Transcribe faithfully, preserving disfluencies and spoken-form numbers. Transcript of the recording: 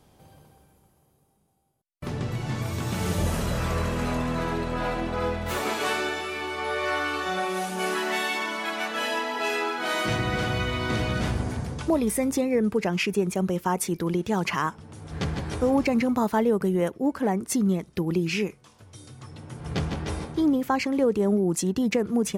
莫里森兼任部长事件将被发起独立调查。俄乌战争爆发六个月，乌克兰纪念独立日。印尼发生 六点五 级地震，目前